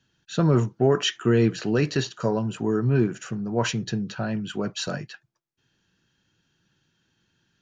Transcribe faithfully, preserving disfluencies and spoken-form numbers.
Some of Borchgrave's latest columns were removed from the Washington Times website.